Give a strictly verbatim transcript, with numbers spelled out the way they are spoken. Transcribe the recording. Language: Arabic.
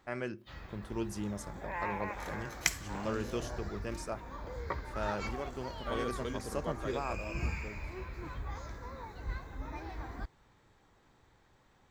اعمل كنترول زي مثلا لو حاجه غلط، فاهمني؟ مش مضطر تشطب وتمسح. فدي برضو نقطه قويه ايوه جدا سؤالي خاصه في في بعض. الحاجات